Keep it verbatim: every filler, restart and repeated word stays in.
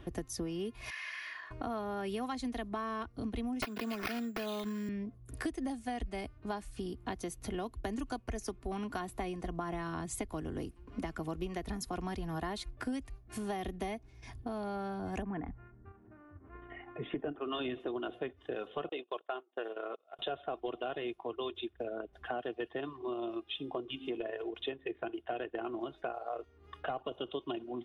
Tățui. Eu v-aș întreba, în primul și în primul rând, cât de verde va fi acest loc, pentru că presupun că asta e întrebarea secolului. Dacă vorbim de transformări în oraș, cât verde uh, rămâne? Și pentru noi este un aspect foarte important această abordare ecologică care vedem și în condițiile urgenței sanitare de anul ăsta capătă tot mai mult